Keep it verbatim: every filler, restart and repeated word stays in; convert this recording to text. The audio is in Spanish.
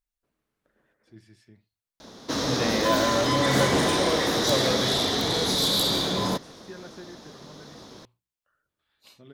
Sí, sí, sí. De, ah, no, no, no estaba acostumbrado a hablar de eso. Sí, sí existía la serie, pero no la he visto. No la